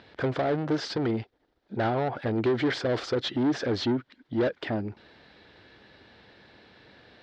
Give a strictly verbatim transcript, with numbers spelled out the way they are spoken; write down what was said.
Confide this to me now, and give yourself such ease as you yet can.